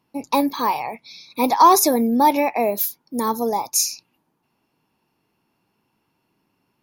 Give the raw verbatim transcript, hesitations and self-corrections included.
Empire, and also in Mother Earth novelette.